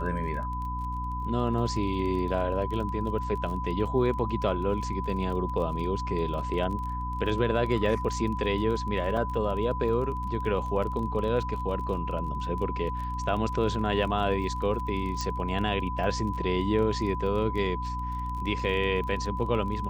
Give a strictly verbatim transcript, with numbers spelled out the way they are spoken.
de mi vida. No, no, sí, la verdad que lo entiendo perfectamente. Yo jugué poquito al LoL, sí que tenía grupo de amigos que lo hacían, pero es verdad que ya de por sí entre ellos, mira, era todavía peor, yo creo, jugar con colegas que jugar con randoms, ¿eh? Porque estábamos todos en una llamada de Discord y se ponían a gritarse entre ellos y de todo, que pff, dije, pensé un poco lo mismo.